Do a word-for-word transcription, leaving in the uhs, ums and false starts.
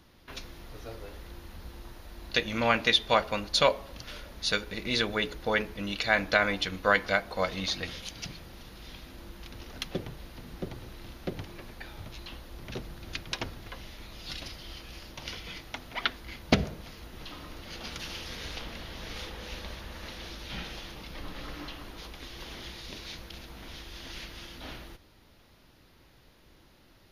that you mind this pipe on the top, so it is a weak point and you can damage and break that quite easily.